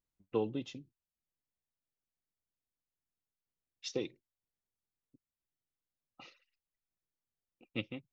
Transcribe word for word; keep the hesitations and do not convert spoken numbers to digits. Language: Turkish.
Dolduğu için işte. Hı hı.